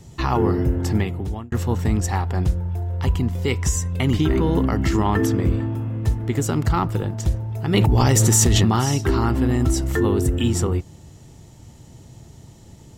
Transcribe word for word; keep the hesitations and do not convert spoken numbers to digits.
Power to make wonderful things happen. I can fix anything. People are drawn to me because I'm confident. I make wise decisions. My confidence flows easily.